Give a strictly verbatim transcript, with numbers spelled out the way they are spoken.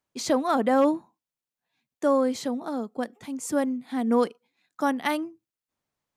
Sống ở đâu? Tôi sống ở quận Thanh Xuân, Hà Nội. Còn anh?